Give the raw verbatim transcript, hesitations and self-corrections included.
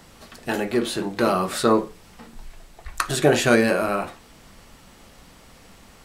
and a Gibson Dove. So I'm just going to show you uh,